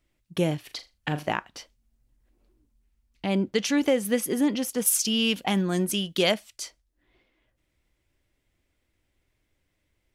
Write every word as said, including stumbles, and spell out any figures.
gift of that. And the truth is, this isn't just a Steve and Lindsay gift.